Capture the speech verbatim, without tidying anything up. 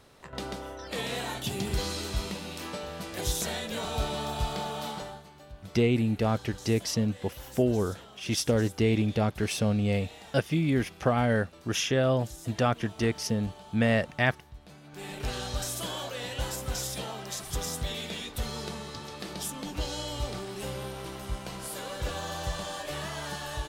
Dating Doctor Dixon before she started dating Doctor Saunier. A few years prior, Rochelle and Doctor Dixon met after